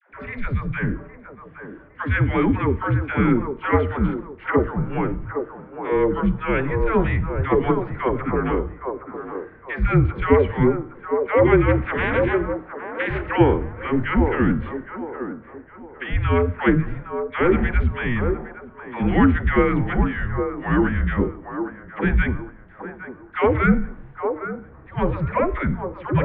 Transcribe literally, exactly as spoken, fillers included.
teaches us there. For example, I open up First uh, Joshua chapter one, uh, verse nine. You tell me God wants us confident or not. He says to Joshua, "Have I not commanded you? Be strong and of good courage. Be not frightened, neither be dismayed. The Lord your God is with you wherever you go." What do you think? Confident? Confident? He wants us confident.